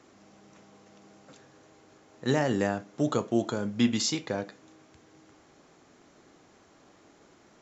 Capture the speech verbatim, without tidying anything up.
ляля пука пука bbc как